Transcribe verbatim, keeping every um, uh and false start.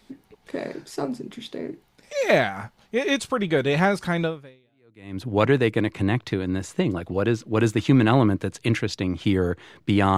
Okay, sounds interesting. Yeah, it's pretty good. It has kind of a... games. What are they going to connect to in this thing? Like, what is what is the human element that's interesting here beyond